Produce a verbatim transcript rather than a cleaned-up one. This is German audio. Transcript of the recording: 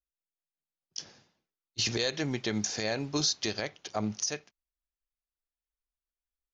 Ich werde mit dem Fernbus direkt am Z